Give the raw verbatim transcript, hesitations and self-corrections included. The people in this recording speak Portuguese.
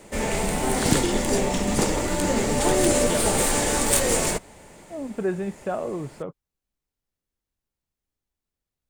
Um presencial só